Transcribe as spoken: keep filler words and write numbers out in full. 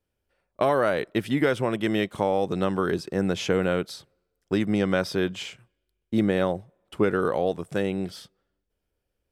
All right. If you guys want to give me a call, the number is in the show notes. Leave me a message, email, Twitter, all the things.